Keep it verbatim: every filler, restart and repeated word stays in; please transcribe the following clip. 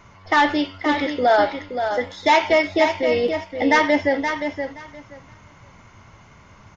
County Cricket Club is a checkered history and that is